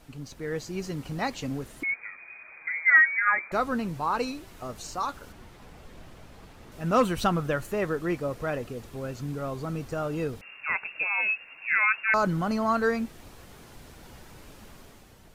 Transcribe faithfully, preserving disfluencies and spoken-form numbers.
conspiracies in connection with the governing body of soccer. And those are some of their favorite RICO predicates, boys and girls, let me tell you. Fraud and money laundering,